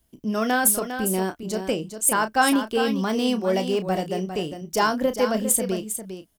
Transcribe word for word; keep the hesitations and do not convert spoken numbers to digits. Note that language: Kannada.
ನೊಣಸೊಪ್ಪಿನ ಜೊತೆ ಸಾಕಾಣಿಕೆ ಮನೆ ಒಳಗೆ ಬರದಂತೆ ಜಾಗ್ರತೆ ವಹಿಸಬೇಕು.